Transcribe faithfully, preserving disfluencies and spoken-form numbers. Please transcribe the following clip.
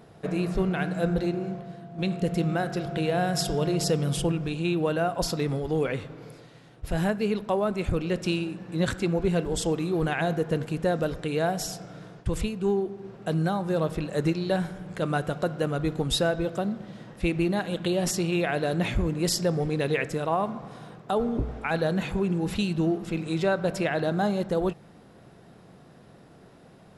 حديث عن أمر من تتمات القياس وليس من صلبه ولا أصل موضوعه. فهذه القوادح التي نختم بها الأصوليون عادة كتاب القياس تفيد الناظر في الأدلة كما تقدم بكم سابقا في بناء قياسه على نحو يسلم من الاعتراض أو على نحو يفيد في الإجابة على ما يتوجه